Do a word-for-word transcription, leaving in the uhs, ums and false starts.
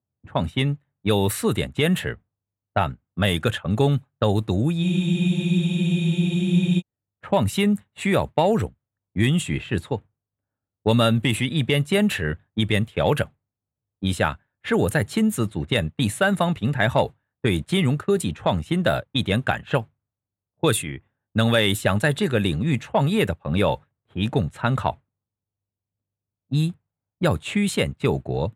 创新有四点坚持，但每个成功都独一。创新需要包容，允许试错。我们必须一边坚持一边调整。以下是我在亲自组建第三方平台后对金融科技创新的一点感受，或许能为想在这个领域创业的朋友提供参考。一、要曲线救国。